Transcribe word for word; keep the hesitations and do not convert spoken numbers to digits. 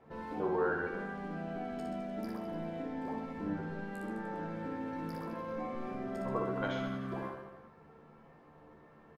the word. How about the question?